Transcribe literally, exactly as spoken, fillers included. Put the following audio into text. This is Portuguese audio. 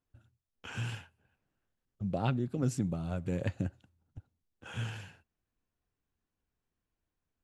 Barbie? Como assim Barbie? É.